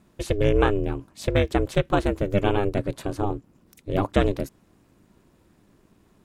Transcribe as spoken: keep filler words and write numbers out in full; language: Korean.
십일만 명, 십일 점 칠 퍼센트 늘어나는 데 그쳐서 역전이 됐습니다.